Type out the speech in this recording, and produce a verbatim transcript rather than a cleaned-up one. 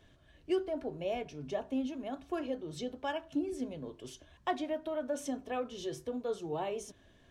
E o tempo médio de atendimento foi reduzido para quinze minutos. A diretora da Central de Gestão das U A S